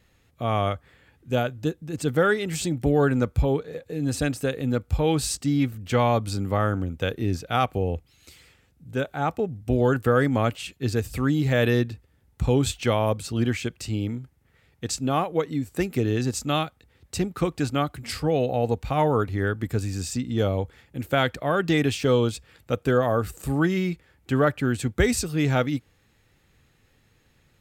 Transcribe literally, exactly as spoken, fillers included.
uh, that th- it's a very interesting board in the po in the sense that in the post Steve Jobs environment that is Apple, the Apple board very much is a three-headed post Jobs leadership team. It's not what you think it is. It's not. Tim Cook does not control all the power here because he's a C E O. In fact, our data shows that there are three directors who basically have e-